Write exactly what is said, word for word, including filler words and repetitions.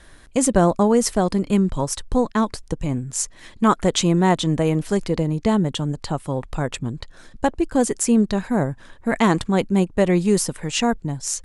Isabel always felt an impulse to pull out the pins, not that she imagined they inflicted any damage on the tough old parchment, but because it seemed to her her aunt might make better use of her sharpness,